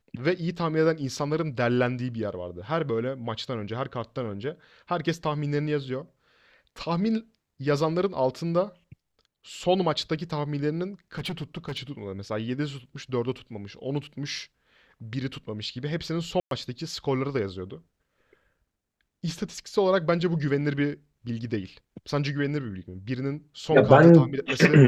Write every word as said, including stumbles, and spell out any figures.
Ve iyi tahmin eden insanların derlendiği bir yer vardı. Her böyle maçtan önce, her karttan önce herkes tahminlerini yazıyor. Tahmin yazanların altında son maçtaki tahminlerinin kaçı tuttu, kaçı tutmadı. Mesela yedisi tutmuş, dördü tutmamış, onu tutmuş, biri tutmamış gibi. Hepsinin son maçtaki skorları da yazıyordu. İstatistiksel olarak bence bu güvenilir bir bilgi değil. Sence güvenilir bir bilgi mi? Birinin son Ya kartı ben tahmin etmesi